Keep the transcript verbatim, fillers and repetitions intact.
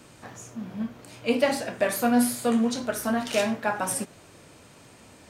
Uh-huh. Estas personas son muchas personas que han capacitado